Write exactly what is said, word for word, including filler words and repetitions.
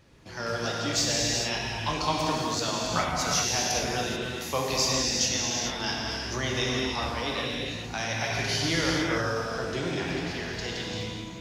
Her, like you said, in that uncomfortable zone. Right. So she had to really focus in and channel in on that breathing and heart rate. And I, I could hear her, her doing that. I could hear her taking deep